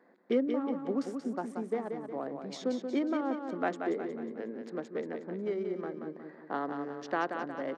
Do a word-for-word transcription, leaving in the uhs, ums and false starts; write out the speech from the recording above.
immer wussten, was sie werden wollen, die schon immer, zum Beispiel in, in, zum Beispiel in der Familie jemanden, ähm, Staatsanwältin,